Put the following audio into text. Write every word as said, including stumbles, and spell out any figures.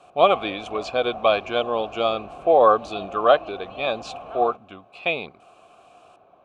One of these was headed by General John Forbes and directed against Fort Duquesne.